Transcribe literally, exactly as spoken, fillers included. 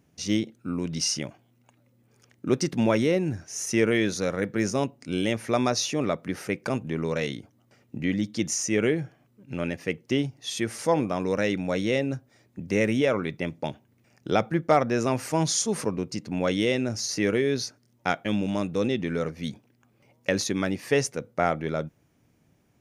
J'ai l'audition. L'otite moyenne séreuse représente l'inflammation la plus fréquente de l'oreille. Du liquide séreux non infecté se forme dans l'oreille moyenne derrière le tympan. La plupart des enfants souffrent d'otite moyenne séreuse à un moment donné de leur vie. Elle se manifeste par de la